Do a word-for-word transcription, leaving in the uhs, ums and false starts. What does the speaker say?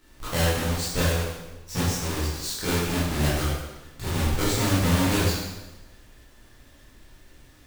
Bad knows that since there is discouragement never to be personal notice,